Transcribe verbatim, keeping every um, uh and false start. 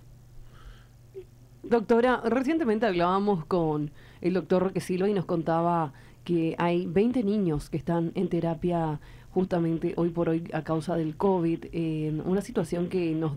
Doctora, recientemente hablábamos con el doctor Roque Silva y nos contaba que hay veinte niños que están en terapia justamente hoy por hoy a causa del COVID, eh, una situación que nos